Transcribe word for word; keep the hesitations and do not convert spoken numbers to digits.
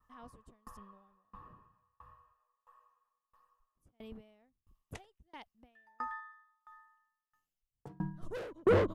The house returns to normal. Teddy bear. Take that bear.